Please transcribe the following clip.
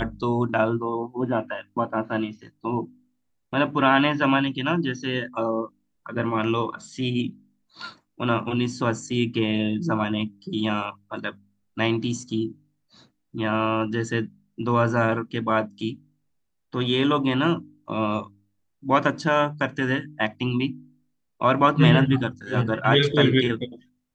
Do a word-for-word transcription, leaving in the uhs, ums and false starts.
तो डाल दो, हो जाता है बहुत आसानी से। तो मतलब पुराने जमाने के ना, जैसे अ, अगर मान लो अस्सी उन्नीस सौ अस्सी के जमाने की, या मतलब नाइन्टीज की, या जैसे दो हज़ार के बाद की, तो ये लोग है ना अ, बहुत अच्छा करते थे एक्टिंग भी, और बहुत हम्म, मेहनत भी करते थे। अगर हम्म, बिल्कुल आजकल के बिल्कुल।